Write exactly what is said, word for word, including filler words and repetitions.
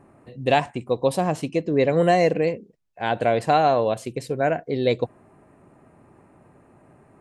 drástico, cosas así que tuvieran una R atravesada o así que sonara, le